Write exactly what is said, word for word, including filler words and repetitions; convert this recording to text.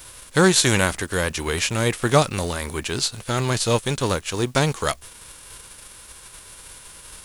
Very soon after graduation, I had forgotten the languages and found myself intellectually bankrupt.